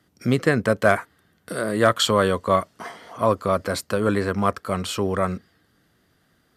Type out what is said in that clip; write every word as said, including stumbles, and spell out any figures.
Miten tätä jaksoa, joka alkaa tästä yöllisen matkan Suuran